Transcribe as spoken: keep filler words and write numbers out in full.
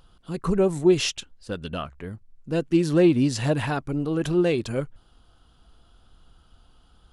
"I could have wished," said the doctor, "that these ladies had happened a little later."